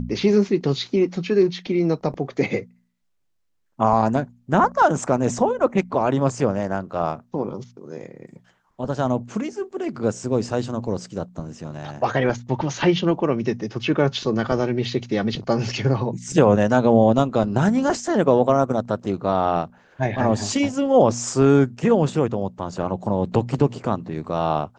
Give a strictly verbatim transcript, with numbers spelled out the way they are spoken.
で、シーズンスリー途中途中で打ち切りになったっぽくて、ああ、な、なんなんですかね。そういうの結構ありますよね。なんか、そうなんですよね。私、あの、プリズンブレイクがすごい最初の頃好きだったんですよね。わかります。僕も最初の頃見てて、途中からちょっと中だるみしてきてやめちゃったんですけど。ですよね。なんかもう、なんか何がしたいのかわからなくなったっていうか、はいあの、はいはいはい。シーズンワンはすっげえ面白いと思ったんですよ。あの、このドキドキ感というか、